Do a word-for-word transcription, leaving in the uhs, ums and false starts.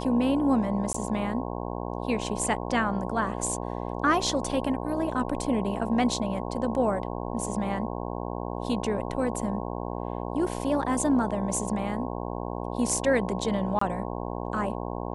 humane woman, Missus Mann." Here she set down the glass. "I shall take an early opportunity of mentioning it to the board, Missus Mann." He drew it towards him. "You feel as a mother, Missus Mann." He stirred the gin and water. I,